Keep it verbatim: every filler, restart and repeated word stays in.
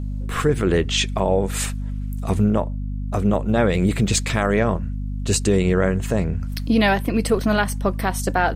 privilege of of not of not knowing. You can just carry on, just doing your own thing. You know, I think we talked on the last podcast about